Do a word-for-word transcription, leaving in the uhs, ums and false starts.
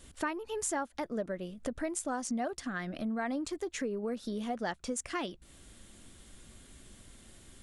Finding himself at liberty, the prince lost no time in running to the tree where he had left his kite.